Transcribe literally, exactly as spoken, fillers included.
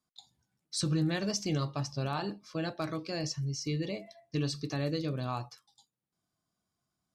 Su primer destino pastoral fue la parroquia de Sant Isidre de l'Hospitalet de Llobregat.